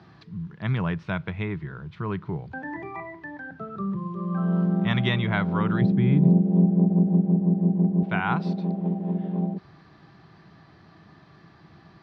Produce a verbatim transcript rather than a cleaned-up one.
emulates that behavior. It's really cool. And again, you have rotary speed, fast,